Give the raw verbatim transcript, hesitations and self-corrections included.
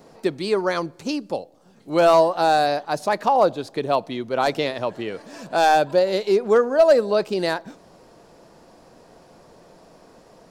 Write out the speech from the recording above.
to be around people. Well, uh, a psychologist could help you, but I can't help you. Uh, but it, it, we're really looking at